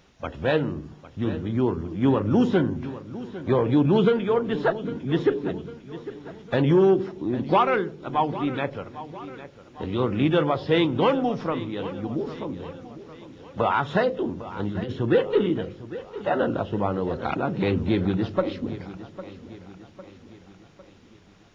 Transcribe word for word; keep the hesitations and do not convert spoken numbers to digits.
But when you, you, you are loosened, you, you loosened your discipline, discipline, and you quarreled about the matter, and your leader was saying, don't move from here, and you moved from there. But asaytum, and you disobeyed the leader, then Allah subhanahu wa ta'ala gave, gave you this punishment.